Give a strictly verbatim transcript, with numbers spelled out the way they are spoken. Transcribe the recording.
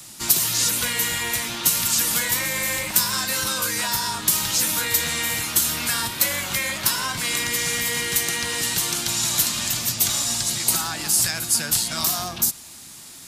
Serce znów